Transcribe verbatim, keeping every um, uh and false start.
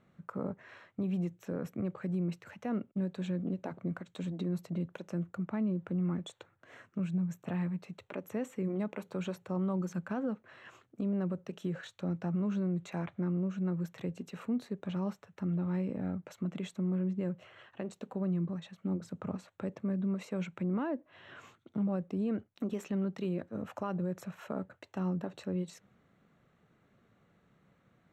не видит необходимости. Хотя, ну, это уже не так. Мне кажется, уже девяносто девять процентов компаний понимают, что нужно выстраивать эти процессы. И у меня просто уже стало много заказов именно вот таких, что там нужен эйч ар, нам нужно выстроить эти функции, пожалуйста, там давай посмотри, что мы можем сделать. Раньше такого не было, сейчас много запросов. Поэтому, я думаю, все уже понимают. Вот. И если внутри вкладывается в капитал, да, в человеческий,